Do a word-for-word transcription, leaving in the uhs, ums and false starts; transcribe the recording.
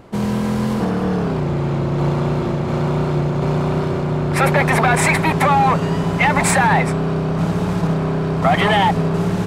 Suspect is about six feet tall, average size. Roger that.